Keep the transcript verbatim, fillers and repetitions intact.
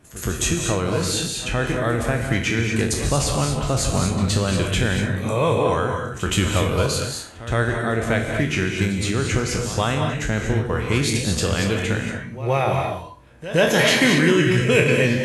For two colorless, target artifact creature gets plus one, plus one until end of turn. Or, for two colorless, target artifact creature gains your choice of flying, trample, or haste until end of turn. Wow. That's actually really good.